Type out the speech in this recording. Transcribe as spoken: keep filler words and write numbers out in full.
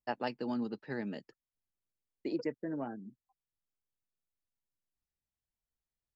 That like the one with the pyramid. The Egyptian one.